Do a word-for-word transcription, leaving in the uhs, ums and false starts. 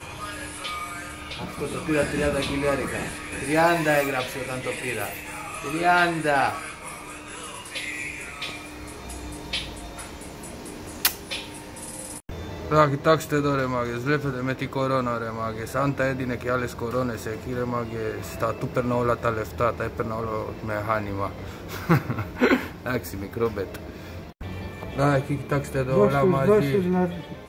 Ascolta, Triada Aguilera, Trianda e grazie tanto Pira. Trianda. Dragi takstedore mage, zlepede meti koronare mage, Santa edine ki alles korone se kire mage, sta tu per noula ta lefta, ta per noula mehanima. Aksi mikrobet. Dragi takstedore mage.